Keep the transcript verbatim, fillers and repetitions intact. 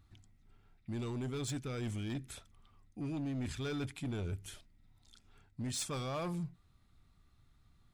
מן האוניברסיטה העברית וממכללת כנרת. מספריו